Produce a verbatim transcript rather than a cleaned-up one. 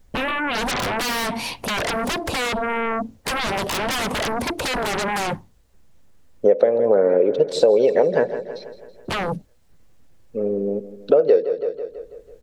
Ừm, vậy bạn, à, thì ông thích thêm trong ngoài nhiệt ảnh ra thì ông thích thêm nội dung nào? Nhà văn mà yêu thích so với nhiệt ánh hả? Ừm, Ừm, đó giờ